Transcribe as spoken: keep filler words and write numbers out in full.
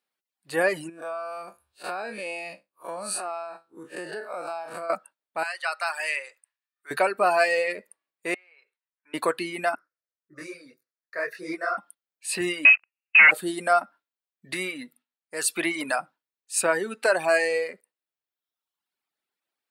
जय हिंद। चाय में कौन सा उत्तेजक पदार्थ पाया जाता है? विकल्प है ए निकोटीन, बी कैफीन, सी कैफीन, डी एस्पिरिन। सही उत्तर है